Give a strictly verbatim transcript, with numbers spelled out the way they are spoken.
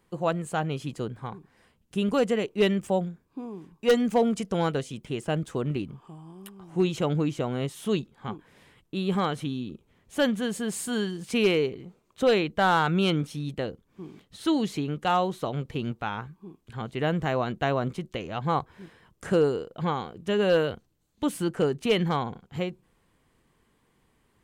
翻山的时阵哈，经过这个元丰，嗯，元丰这段就是铁山纯林，哦，非常非常的水哈，伊哈是甚至是世界最大面积的树形高耸挺拔，好，就咱台湾台湾这地啊哈，可哈这个不时可见哈，嘿。